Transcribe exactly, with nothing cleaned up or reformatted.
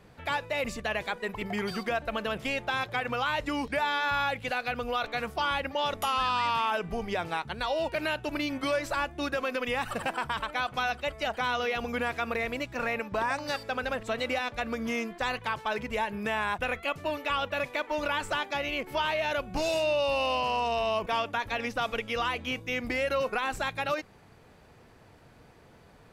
Kapten, di situ ada kapten tim biru juga, teman-teman. Kita akan melaju dan kita akan mengeluarkan Find Mortal. Boom, ya nggak kena. Oh, kena tuh meninggal satu, teman-teman ya. Kapal kecil. Kalau yang menggunakan meriam ini keren banget, teman-teman. Soalnya dia akan mengincar kapal gitu ya. Nah, terkepung kau, terkepung. Rasakan ini. Fire, boom. Kau tak akan bisa pergi lagi, tim biru. Rasakan. Oh,